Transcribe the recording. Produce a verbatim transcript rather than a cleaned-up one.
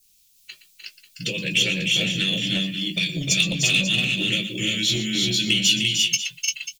Dort entstanden Aufnahmen wie bei Unser Ballermann oder Böse, böse Mädchen.